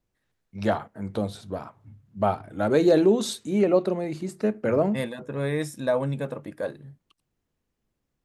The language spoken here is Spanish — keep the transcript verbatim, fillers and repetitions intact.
Ya, entonces va, va. La Bella Luz y el otro me dijiste, perdón. El otro es La única tropical.